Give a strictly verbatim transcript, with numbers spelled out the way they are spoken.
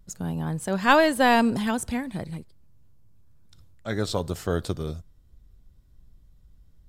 what's going on. So how is um how's parenthood? I guess I'll defer to the